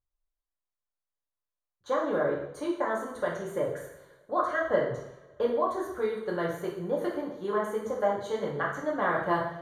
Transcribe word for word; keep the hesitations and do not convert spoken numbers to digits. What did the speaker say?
January two thousand twenty-six. What happened? In what has proved the most significant U S intervention in Latin America